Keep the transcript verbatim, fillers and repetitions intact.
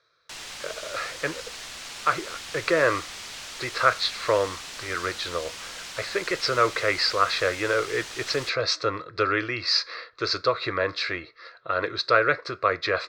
Uh, and I, again, detached from the original, I think it's an okay slasher. You know, it, it's interesting, the release, there's a documentary, and it was directed by Jeff